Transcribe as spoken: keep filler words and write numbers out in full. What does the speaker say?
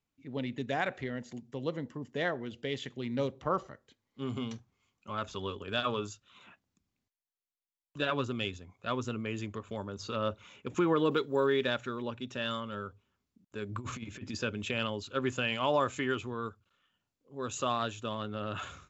when he did that appearance, the living proof there was basically note perfect. Mm-hmm. Oh, absolutely. That was that was amazing. That was an amazing performance. Uh, if we were a little bit worried after Lucky Town or the goofy fifty-seven channels, everything, all our fears were were assuaged on uh,